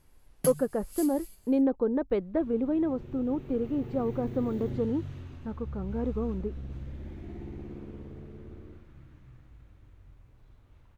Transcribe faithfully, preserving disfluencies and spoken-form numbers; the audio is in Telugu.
ఒక కస్టమర్ నిన్న కొన్న పెద్ద విలువైన వస్తువును తిరిగి ఇచ్చే అవకాశం ఉండొచ్చని నాకు కంగారుగా ఉంది.